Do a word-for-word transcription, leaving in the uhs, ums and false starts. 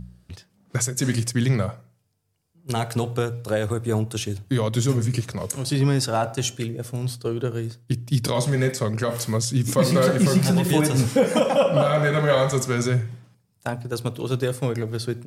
Das seid ihr wirklich Zwilling, ne? Nein, knappe dreieinhalb Jahre Unterschied. Ja, das ist aber wirklich knapp. Was ist immer das Ratespiel, wer von uns der Ältere ist? Ich, ich traue es mir nicht sagen, glaubt mir. Ich fange da... Ich fang, Nein, nicht einmal ansatzweise. Danke, dass wir da sein dürfen, aber ich glaube, wir sollten